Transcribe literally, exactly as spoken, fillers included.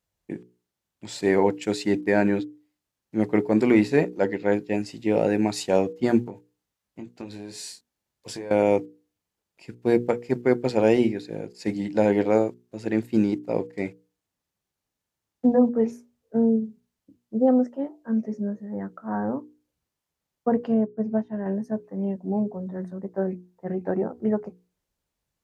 eh, no sé, ocho siete años. Y me acuerdo cuando lo hice, la guerra ya en sí lleva demasiado tiempo. Entonces, o sea, ¿qué puede, pa- qué puede pasar ahí? O sea, seguir, ¿la guerra va a ser infinita o qué? No, pues, mm, digamos que antes no se había acabado, porque pues Bashar al-Assad tenía como un control sobre todo el territorio y lo que